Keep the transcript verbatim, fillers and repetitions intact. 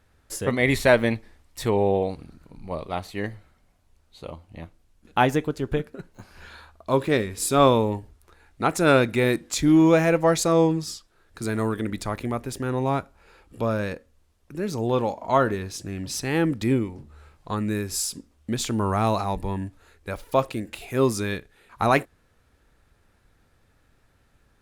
Sick. From eighty-seven till what last year. So yeah. Isaac, what's your pick? Okay, so not to get too ahead of ourselves, because I know we're going to be talking about this man a lot, but there's a little artist named Sam Dew on this Mister Morale album that fucking kills it. I like